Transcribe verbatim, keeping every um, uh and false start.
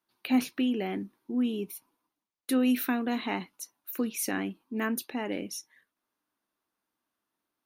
Cell Bilen, Wydd, Dwy Fowler Het, Phwysau, Nant Peris,